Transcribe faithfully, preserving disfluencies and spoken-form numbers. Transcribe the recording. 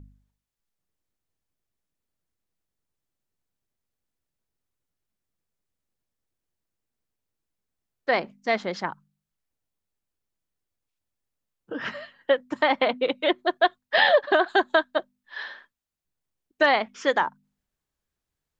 对，在学校。对，对，是的。